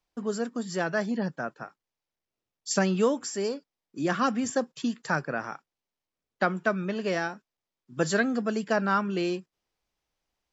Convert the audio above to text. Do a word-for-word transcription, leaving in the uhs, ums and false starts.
गुजर कुछ ज्यादा ही रहता था। संयोग से यहां भी सब ठीक ठाक रहा। टमटम मिल गया। बजरंग बली का नाम ले